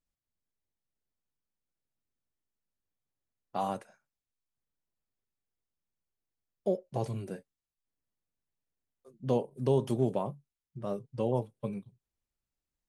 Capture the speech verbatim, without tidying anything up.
아, 네. 어, 나도인데. 너, 너 누구 봐? 나, 너가 보는 거.